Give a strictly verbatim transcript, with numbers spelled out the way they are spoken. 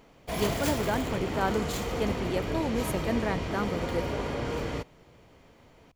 எவ்வளவுதான் படித்தாலும் எனக்கு எப்பவுமே செகண்ட் ரேங்க் தான் வருது.